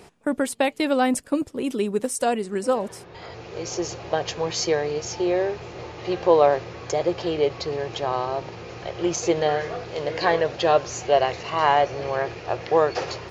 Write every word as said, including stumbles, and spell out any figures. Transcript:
Her perspective aligns completely with the study's results. This is much more serious here. People are dedicated to their job, at least in the in the kind of jobs that I've had and where I've worked.